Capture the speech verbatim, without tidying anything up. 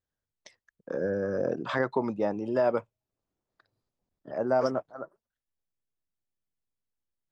أه حاجة كوميدي يعني. اللعبة اللعبة أنا أنا